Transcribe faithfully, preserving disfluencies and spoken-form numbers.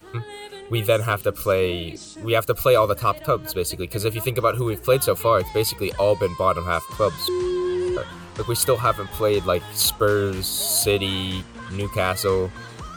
we then have to play we have to play all the top clubs, basically, because if you think about who we've played so far, it's basically all been bottom half clubs. Like, we still haven't played like Spurs, City, Newcastle.